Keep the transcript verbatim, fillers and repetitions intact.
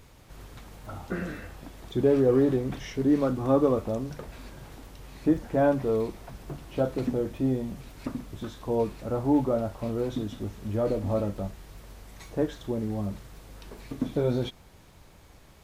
Today we are reading Srimad Bhagavatam, fifth canto, chapter thirteen, which is called Rahugana Converses with Jada Bharata. Text twenty-one.